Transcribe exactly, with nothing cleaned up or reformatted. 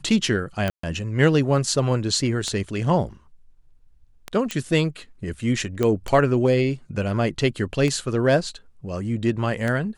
teacher, I imagine, merely wants someone to see her safely home. Don't you think, if you should go part of the way, that I might take your place for the rest, while you did my errand?